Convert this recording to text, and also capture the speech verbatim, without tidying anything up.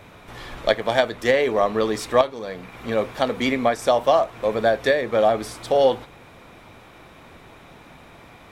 Like if I have a day where I'm really struggling, you know, kind of beating myself up over that day, but I was told